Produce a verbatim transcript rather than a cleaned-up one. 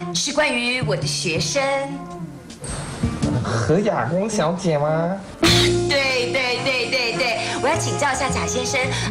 是关于我的学生何雅公小姐吗？对对对对对，我要请教一下贾先生。